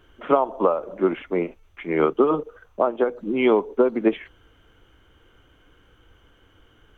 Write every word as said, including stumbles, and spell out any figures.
Trump'la görüşmeyi düşünüyordu. Ancak New York'ta Birleşik